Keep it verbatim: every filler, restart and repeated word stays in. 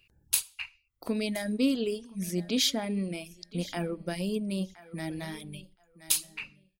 Kumi na mbili zidisha nne ni arobaini na nane.